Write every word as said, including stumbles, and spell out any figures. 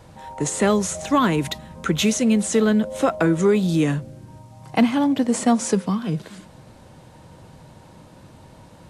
The cells thrived, producing insulin for over a year. And how long do the cells survive?